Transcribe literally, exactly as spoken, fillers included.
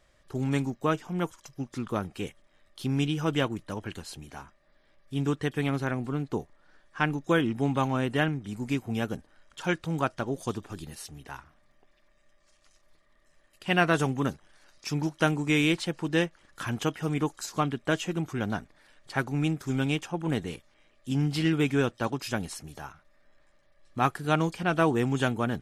동맹국과 협력국들과 함께 긴밀히 협의하고 있다고 밝혔습니다. 인도태평양사령부는 또 한국과 일본 방어에 대한 미국의 공약은 철통 같다고 거듭 확인했습니다. 캐나다 정부는 중국 당국에 의해 체포돼 간첩 혐의로 수감됐다 최근 풀려난 자국민 두 명의 처분에 대해 인질 외교였다고 주장했습니다. 마크 가노 캐나다 외무장관은